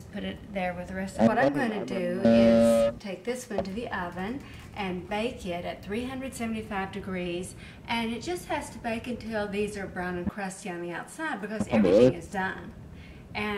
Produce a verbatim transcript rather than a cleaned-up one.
Put it there with the rest. What I'm going to do is take this one to the oven and bake it at three hundred seventy-five degrees, and it just has to bake until these are brown and crusty on the outside because everything is done. And